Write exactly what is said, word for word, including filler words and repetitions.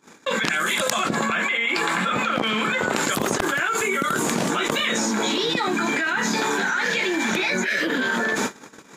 Very fun by me. The moon goes around the earth like this. Gee, Uncle Gus, I'm getting dizzy.